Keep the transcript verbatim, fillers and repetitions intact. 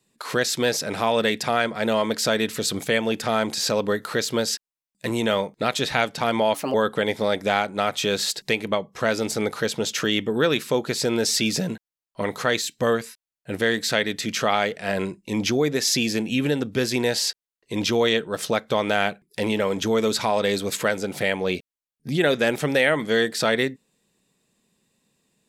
Christmas and holiday time. I know I'm excited for some family time to celebrate Christmas and, you know, not just have time off from work or anything like that, not just think about presents in the Christmas tree, but really focus in this season on Christ's birth. And very excited to try and enjoy this season, even in the busyness, enjoy it, reflect on that, and, you know, enjoy those holidays with friends and family. You know, then from there, I'm very excited